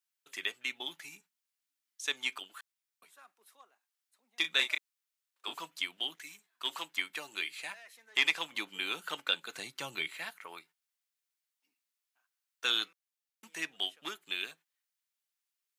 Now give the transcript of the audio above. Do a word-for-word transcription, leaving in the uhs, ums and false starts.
thì đem đi bố thí, xem như cũng trước đây cũng không chịu bố thí, cũng không chịu cho người khác, hiện nay không dùng nữa, không cần có thể cho người khác rồi. Từ thêm một bước nữa,